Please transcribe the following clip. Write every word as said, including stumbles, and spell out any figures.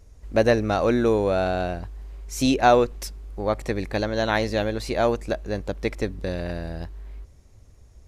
بدل ما اقول له سي اوت واكتب الكلام اللي انا عايز يعمله سي اوت، لا ده انت بتكتب